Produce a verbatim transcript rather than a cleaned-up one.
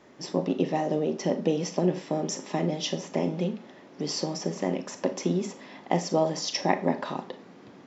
This will be evaluated based on the firm's financial standing, resources and expertise, as well as track record.